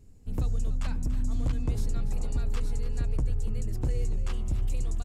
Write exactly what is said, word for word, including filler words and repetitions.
Ain't fuck with no thoughts. I'm on a mission, I'm painting my vision, and I've been thinking, and it's clear to me. Can't nobody